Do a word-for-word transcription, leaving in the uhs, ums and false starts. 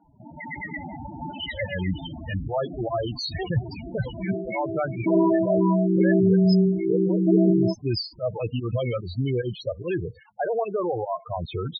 and, and bright lights, all kinds of this, this stuff, like you were talking about, this new age stuff. What is it? I don't want to go to a rock concert.